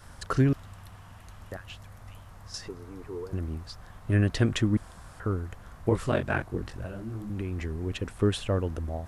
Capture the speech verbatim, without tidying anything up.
It's clearly dashed through his usual enemies in an attempt to reach the herd or fly backward to that unknown danger which had first startled them all.